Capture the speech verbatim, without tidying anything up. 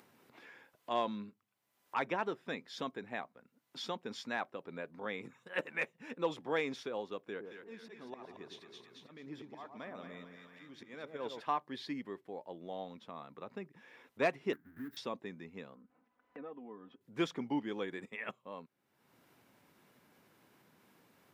Um, I got to think something happened. Something snapped up in that brain, in those brain cells up there. Yeah. He's taken a lot of hits. I mean, he's a smart man. I mean, he was the N F L's top receiver for a long time. But I think that hit did something to him. In other words, discombobulated him.